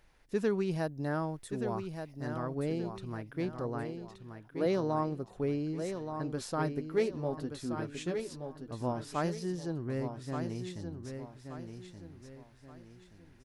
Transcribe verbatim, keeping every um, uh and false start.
Thither we had now to Thither walk, we had now and our way, to, to my great delight, to my great lay along the quays, along and beside the great multitude of ships of all sizes and rigs and nations.